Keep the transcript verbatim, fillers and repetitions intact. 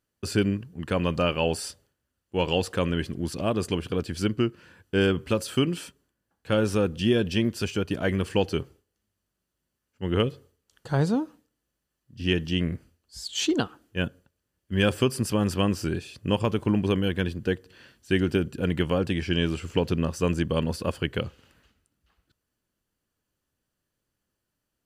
hin und kam dann da raus, wo er rauskam, nämlich in den U S A. Das ist, glaube ich, relativ simpel. Äh, Platz fünf, Kaiser Jie Jing zerstört die eigene Flotte. Schon mal gehört? Kaiser? Jie Jing. China. Ja. Im Jahr vierzehnhundertzweiundzwanzig, noch hatte Kolumbus Amerika nicht entdeckt, segelte eine gewaltige chinesische Flotte nach Sansibar in Ostafrika.